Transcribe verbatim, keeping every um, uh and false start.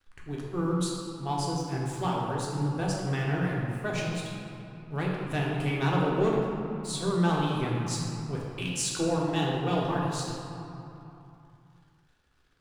with herbs, mosses, and flowers in the best manner and freshest. Right then came out of the wood Sir Maleagans, with eight score men well harnessed.